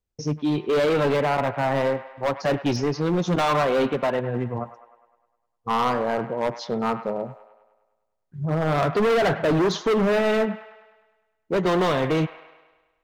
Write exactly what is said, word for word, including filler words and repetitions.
जैसे कि एआई वगैरह रखा है, बहुत सारी चीजें सुन सुना होगा एआई के बारे में भी बहुत। हाँ यार, बहुत सुना तो है। हाँ, तुम्हें क्या लगता है, यूजफुल है या दोनों है?